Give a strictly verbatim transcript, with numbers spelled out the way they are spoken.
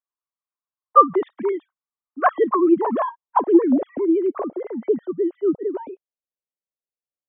Poc després, va ser convidada a fer la sèrie de conferències sobre el seu treball.